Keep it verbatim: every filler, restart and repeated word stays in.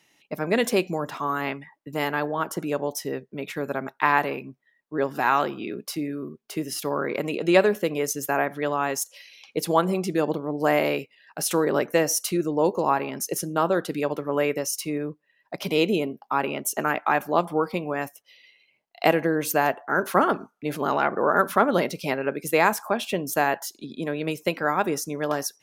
if I'm going to take more time, then I want to be able to make sure that I'm adding real value to, to the story. And the, the other thing is, is that I've realized it's one thing to be able to relay a story like this to the local audience. It's another to be able to relay this to a Canadian audience. And I, I've loved working with editors that aren't from Newfoundland and Labrador, aren't from Atlantic Canada, because they ask questions that, you know, you may think are obvious, and you realize